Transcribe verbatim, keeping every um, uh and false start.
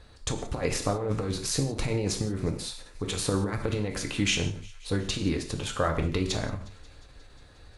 took place by one of those simultaneous movements which are so rapid in execution, so tedious to describe in detail.